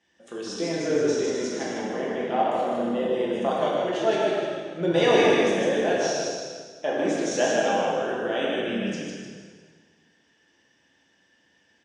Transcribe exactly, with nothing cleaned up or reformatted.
For stanza, the stanza's kind of ramping up from Mammalia to fuck up, which, like, Mammalia is there. That's at least a seven dollar word, right? I mean, it's